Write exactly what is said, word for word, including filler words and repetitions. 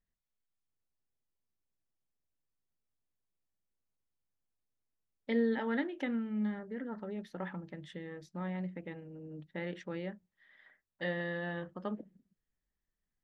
الاولاني كان بيرجع طبيعي بصراحه، ما كانش صناعي يعني، فكان فارق شويه. آه فطبعا